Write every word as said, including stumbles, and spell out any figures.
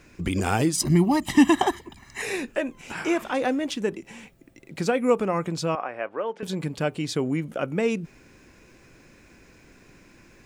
Be nice? I mean, what? And if I, I mentioned that, because I grew up in Arkansas, I have relatives in Kentucky, so we've I've made